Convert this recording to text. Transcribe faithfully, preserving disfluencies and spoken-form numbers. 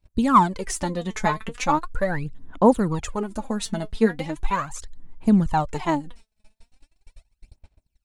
Beyond extended a tract of chalk prairie, over which one of the horsemen appeared to have passed, him without the head.